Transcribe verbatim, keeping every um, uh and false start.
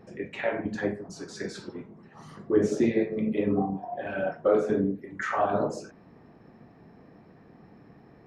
it can be taken successfully. We're seeing in uh, both in, in trials